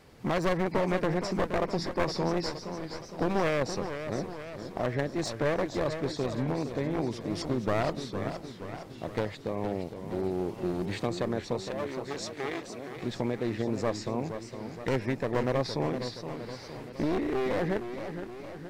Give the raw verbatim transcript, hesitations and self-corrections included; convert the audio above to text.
Mas eventualmente a gente se depara com situações como essa, né? A gente espera que as pessoas mantenham os, os cuidados, né? A questão do, do distanciamento social e o respeito, né? Principalmente a higienização, evite aglomerações e a gente